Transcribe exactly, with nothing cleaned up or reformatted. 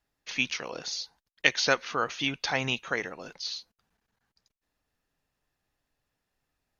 featureless, except for a few tiny craterlets.